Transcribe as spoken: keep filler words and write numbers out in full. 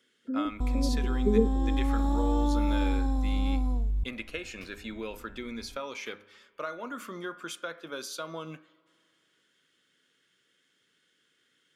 um, considering the, the different roles and the, the indications, if you will, for doing this fellowship. But I wonder from your perspective as someone